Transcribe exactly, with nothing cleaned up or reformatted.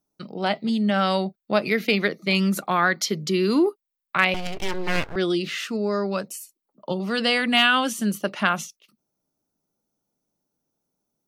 Let me know what your favorite things are to do. I am not really sure what's over there now since the past